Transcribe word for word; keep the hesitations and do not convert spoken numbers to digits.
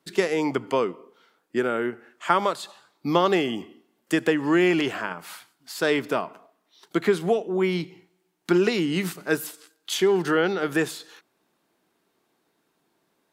Who's getting the boat? You know, how much money did they really have saved up? Because what we believe as children of this